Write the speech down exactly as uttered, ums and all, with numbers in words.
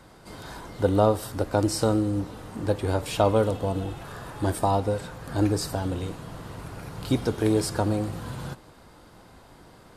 The love, the concern that you have showered upon my father and this family. Keep the prayers coming.